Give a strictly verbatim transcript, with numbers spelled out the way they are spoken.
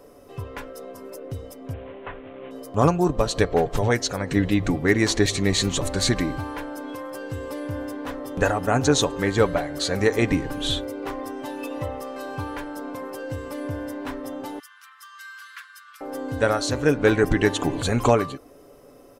Nalambur Bus Depot provides connectivity to various destinations of the city. There are branches of major banks and their A T Ms. There are several well-reputed schools and colleges.